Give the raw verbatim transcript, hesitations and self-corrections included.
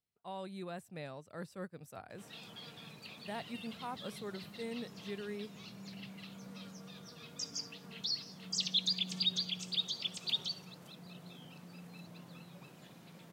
all U S males are circumcised, that you can cop a sort of thin, jittery...